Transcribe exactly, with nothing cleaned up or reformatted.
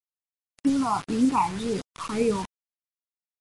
出了敏感日，还有